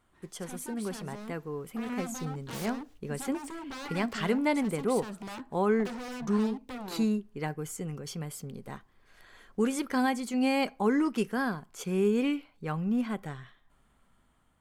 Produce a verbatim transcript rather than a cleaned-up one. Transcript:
붙여서 쓰는 것이 맞다고 생각할 수 있는데요. 이것은 그냥 발음 나는 대로 얼루기라고 쓰는 것이 맞습니다. 우리 집 강아지 중에 얼루기가 제일 영리하다.